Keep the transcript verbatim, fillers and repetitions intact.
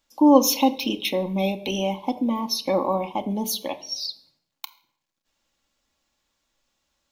A school's headteacher may be a headmaster or headmistress.